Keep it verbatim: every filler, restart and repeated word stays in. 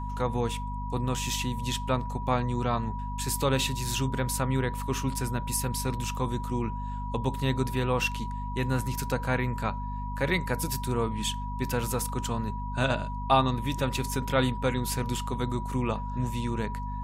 Woźb. Podnosisz się i widzisz plan kopalni uranu. Przy stole siedzi z żubrem Samiurek w koszulce z napisem Serduszkowy Król. Obok niego dwie lożki. Jedna z nich to ta Karynka. Karynka, co ty tu robisz? Pytasz zaskoczony. He, Anon, witam cię w centrali Imperium Serduszkowego Króla, mówi Jurek.